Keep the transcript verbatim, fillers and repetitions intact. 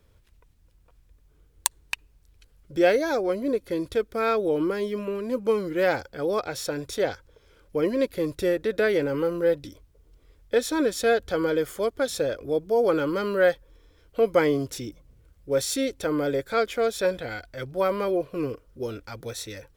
Beae a wɔnwene kente paa wɔ ɔman yi mu ne Bɔnwere a ɛwɔ Asante a wɔnwene kente deda yɛn amammerɛ di. Esiane sɛ Tamalefoɔ pɛ sɛ wɔbɔ wɔn amammerɛ ho ban nti, wɔasi Tamale Cultural Center a ɛboa ma wɔhunu wɔn abɔseɛ.